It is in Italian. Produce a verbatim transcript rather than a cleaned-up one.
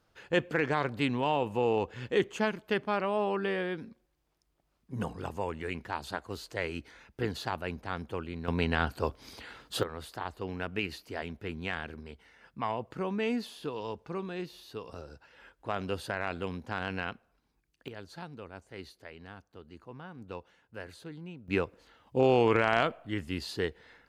e pregar di nuovo, e certe parole... Non la voglio in casa costei, pensava intanto l'innominato. Sono stato una bestia a impegnarmi, ma ho promesso, ho promesso, eh, quando sarà lontana... E alzando la testa in atto di comando verso il nibbio. Ora, gli disse,